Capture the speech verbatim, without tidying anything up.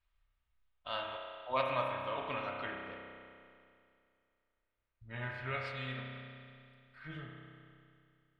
あの、ごがつ末ですと奥野さん来るんで。珍しいの。来る。